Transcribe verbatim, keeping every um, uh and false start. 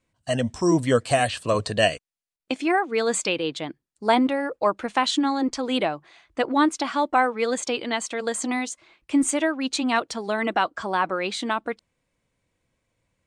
and improve your cash flow today. If you're a real estate agent, lender, or professional in Toledo that wants to help our Real Estate Investor listeners, consider reaching out to learn about collaboration opportunities.